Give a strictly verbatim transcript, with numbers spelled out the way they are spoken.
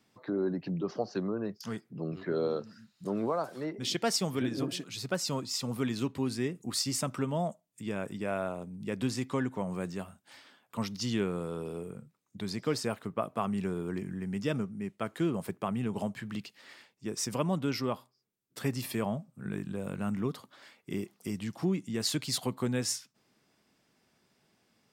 que l'équipe de France est menée. Oui. Donc, euh, donc voilà. Mais, mais je sais pas si on veut les, je, je sais pas si on, si on veut les opposer ou si simplement il y a, il y a, il y a deux écoles, quoi, on va dire. Quand je dis euh, deux écoles, c'est-à-dire que par, parmi le, les, les médias, mais pas que, en fait, parmi le grand public, il y a, c'est vraiment deux joueurs très différents l'un de l'autre, et, et du coup, il y a ceux qui se reconnaissent